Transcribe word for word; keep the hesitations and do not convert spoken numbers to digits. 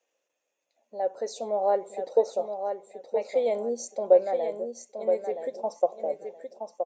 La pression morale fut trop forte. Macrianis tomba malade et n'était plus transportable.